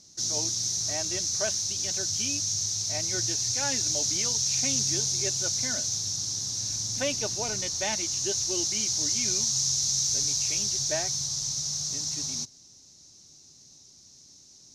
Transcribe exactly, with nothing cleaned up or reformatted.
Code, and then press the enter key, and your disguise mobile changes its appearance. Think of what an advantage this will be for you. Let me change it back into the